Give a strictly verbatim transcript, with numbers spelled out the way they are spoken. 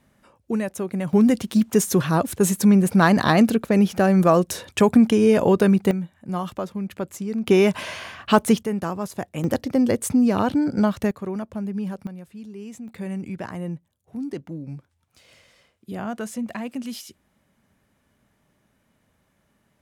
Unerzogene Hunde, die gibt es zuhauf. Das ist zumindest mein Eindruck, wenn ich da im Wald joggen gehe oder mit dem Nachbarshund spazieren gehe. Hat sich denn da was verändert in den letzten Jahren? Nach der Corona-Pandemie hat man ja viel lesen können über einen Hundeboom. Ja, das sind eigentlich